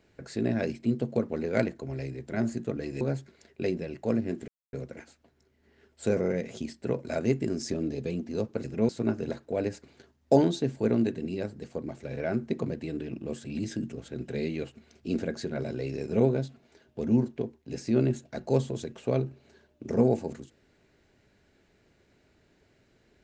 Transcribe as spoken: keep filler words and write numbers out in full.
acciones a distintos cuerpos legales como ley de tránsito, ley de drogas, ley de alcoholes, entre otras. Se registró la detención de veintidós personas, de las cuales once fueron detenidas de forma flagrante, cometiendo los ilícitos, entre ellos infracción a la ley de drogas, por hurto, lesiones, acoso sexual, robo,